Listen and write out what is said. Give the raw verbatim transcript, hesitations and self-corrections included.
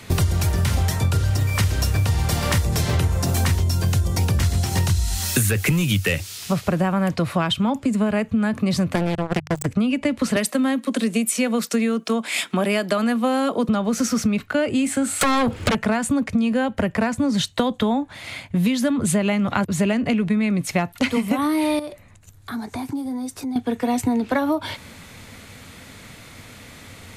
За книгите. В предаването Флашмоб идва ред на книжната ни рубрика за книгите. Посрещаме по традиция в студиото Мария Донева, отново с усмивка и с прекрасна книга. Прекрасна, защото виждам зелено. А зелен е любимия ми цвят. Това е... Ама тази книга наистина е прекрасна. Направо